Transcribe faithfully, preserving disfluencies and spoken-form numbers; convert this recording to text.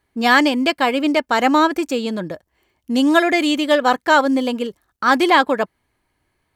ഞാൻ എൻറെ കഴിവിൻറെ പരമാവധി ചെയ്യുന്നുണ്ട്. നിങ്ങളുടെ രീതികൾ വർക്ക് ആവുന്നില്ലെങ്കിൽ അതിലാ കുഴപ്പം.